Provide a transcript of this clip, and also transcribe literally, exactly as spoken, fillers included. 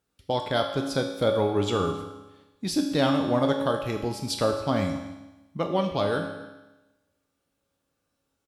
ball cap that said Federal Reserve. You sit down at one of the card tables and start playing. But one player,